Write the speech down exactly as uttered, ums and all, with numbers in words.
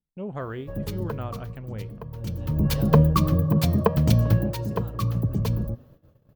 No hurry. If you were not, I can wait.